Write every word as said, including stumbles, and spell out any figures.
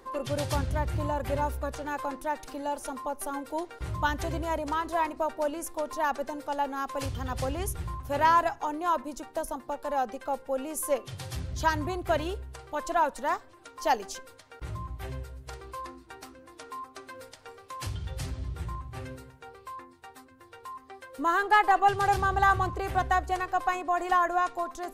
पूर्व contract killer गिरफ घटना contract killer Sampat Sahu को पांच दिनिया रिमांड आनिब पुलिस कोर्ट रे आवेदन कला नयापल्ली थाना पुलिस फेरार अन्य अभियुक्त संपर्क में अधिक पुलिस छानबीन करी पचरा उचरा चली। महंगा डबल मर्डर मामला मंत्री प्रताप जेना बढ़िला अड़ुआ कोर्ट रे